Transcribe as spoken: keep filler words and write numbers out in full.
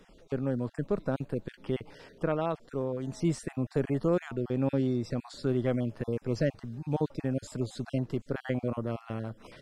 per noi molto importante, perché tra l'altro insiste in un territorio dove noi siamo storicamente presenti. Molti dei nostri studenti provengono da,